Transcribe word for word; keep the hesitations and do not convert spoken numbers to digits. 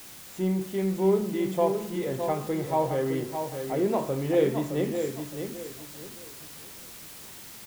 Sim Kim Boon, Lee Choh Kee, and Chan Keng Howe Harry. Are you not familiar with these names?